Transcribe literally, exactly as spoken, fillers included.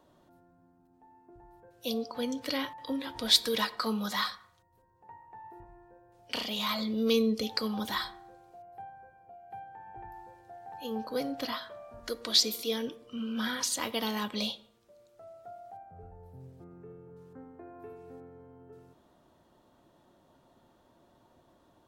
Encuentra una postura cómoda, realmente cómoda. Encuentra tu posición más agradable.